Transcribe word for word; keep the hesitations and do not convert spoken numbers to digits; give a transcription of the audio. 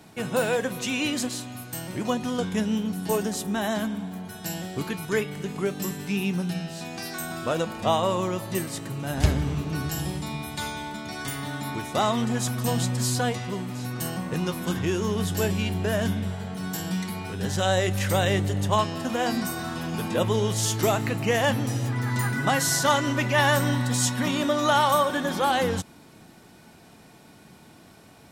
You heard of Jesus? We went looking for this man who could break the grip of demons by the power of his command. We found his close disciples in the foothills where he'd been, but as I tried to talk to them, the devil struck again. My son began to scream aloud and his eyes